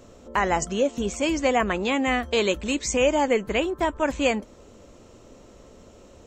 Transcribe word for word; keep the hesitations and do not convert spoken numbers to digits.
A las diez y seis de la mañana, el eclipse era del treinta por ciento.